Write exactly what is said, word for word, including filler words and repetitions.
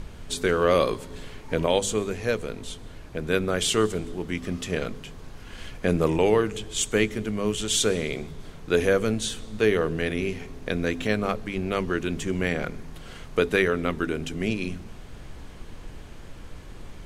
thereof, and also the heavens, and then thy servant will be content. And the Lord spake unto Moses, saying, The heavens, they are many, and they cannot be numbered unto man, but they are numbered unto me.